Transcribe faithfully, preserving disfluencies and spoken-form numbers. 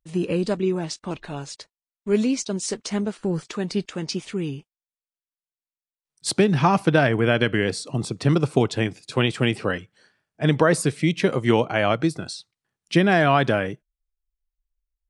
The A W S Podcast. Released on September fourth, twenty twenty-three. Spend half a day with A W S on September the fourteenth, twenty twenty-three, and embrace the future of your A I business. Gen A I Day